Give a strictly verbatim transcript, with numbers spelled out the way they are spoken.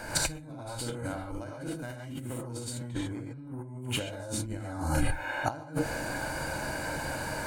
Okay, Master, I would like to thank you for listening to In the Groove Jazz Beyond. I've